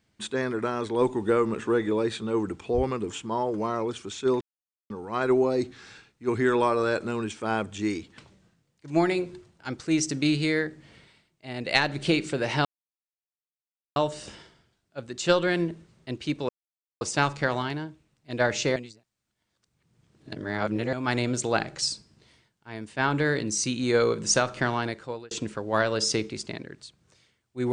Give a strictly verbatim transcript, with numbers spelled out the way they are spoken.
Standardize local government's regulation over deployment of small wireless facilities in the right-of-way. You'll hear a lot of that known as five G. Good morning. I'm pleased to be here and advocate for the health of the children and people of South Carolina and our share. My name is Lex. I am founder and C E O of the South Carolina Coalition for Wireless Safety Standards.